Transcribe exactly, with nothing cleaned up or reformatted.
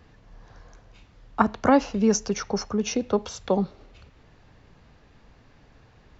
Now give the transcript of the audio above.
отправь весточку включи топ сто